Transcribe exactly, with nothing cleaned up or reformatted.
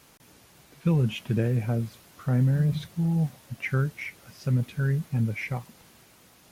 The village today has primary school, a church, a cemetery and a shop.